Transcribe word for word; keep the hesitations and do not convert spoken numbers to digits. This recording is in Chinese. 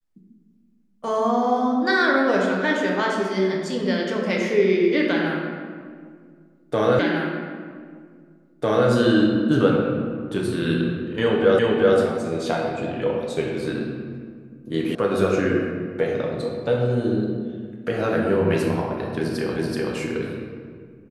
哦，那如果想看雪的话，其实很近的就可以去日本了。对啊，那对啊，但是日本就是因为我比较因为我比较常真的夏天去旅游嘛，所以就是也不然就是要去北海道那种，但是北海道感觉又没什么好玩的，就是只有就是只有去而已。